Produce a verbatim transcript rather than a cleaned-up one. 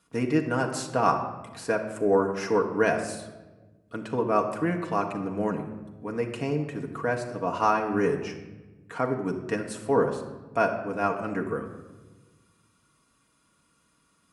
They did not stop except for short rests until about three o'clock in the morning, when they came to the crest of a high ridge covered with dense forest but without undergrowth.